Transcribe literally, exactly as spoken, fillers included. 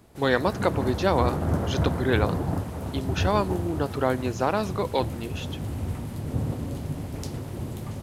Moja matka powiedziała, że to brylant i musiałam mu naturalnie zaraz go odnieść.